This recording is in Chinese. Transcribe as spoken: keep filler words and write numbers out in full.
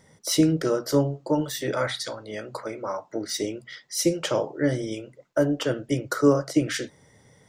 清德宗光绪二十九年癸卯补行辛丑壬寅恩正并科进士。